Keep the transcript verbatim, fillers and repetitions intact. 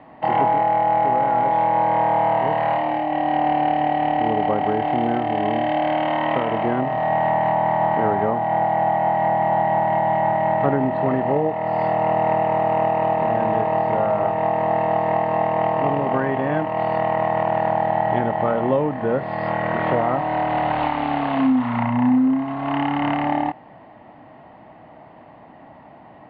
A little vibration there. Hold on. Try it again. There we go. one hundred twenty volts. And it's uh, a little over eight amps. And if I load this, the shaft,